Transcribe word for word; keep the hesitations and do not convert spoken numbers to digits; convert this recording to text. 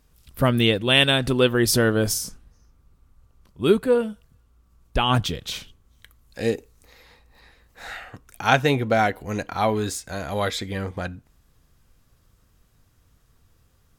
from the Atlanta delivery service, Luka Doncic. It, I think back when I was, I watched the game with my